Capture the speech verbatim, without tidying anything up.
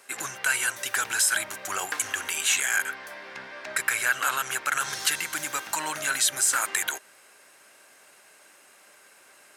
Di untayan tiga belas ribu pulau Indonesia, kekayaan alamnya pernah menjadi penyebab kolonialisme saat itu.